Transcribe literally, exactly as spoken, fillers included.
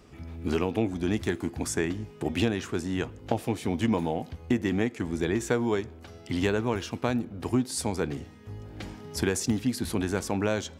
Nous allons donc vous donner quelques conseils pour bien les choisir en fonction du moment et des mets que vous allez savourer. Il y a d'abord les champagnes bruts sans année. Cela signifie que ce sont des assemblages